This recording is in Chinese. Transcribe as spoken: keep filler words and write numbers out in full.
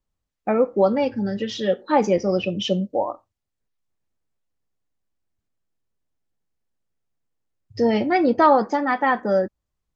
而国内可能就是快节奏的这种生活。对，那你到加拿大的